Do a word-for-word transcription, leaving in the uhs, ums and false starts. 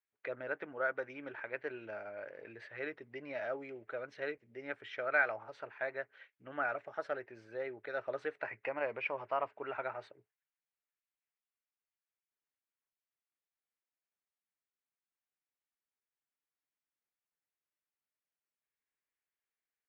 كاميرات المراقبة دي من الحاجات ال اللي سهّلت الدنيا أوي، وكمان سهّلت الدنيا في الشوارع لو حصل حاجة، إن هُم يعرفوا حصلت إزاي وكده، خلاص افتح الكاميرا يا باشا وهتعرف كل حاجة حصلت.